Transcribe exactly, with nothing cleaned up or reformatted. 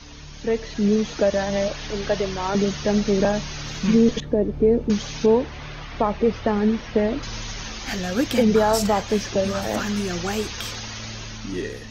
Tricks use कर रहा है, उनका दिमाग एकदम पूरा यूज करके उसको पाकिस्तान से इंडिया वापस कर रहा है।